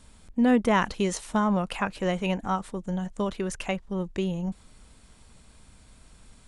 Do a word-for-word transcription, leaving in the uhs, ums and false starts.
No doubt he is far more calculating and artful than I thought he was capable of being.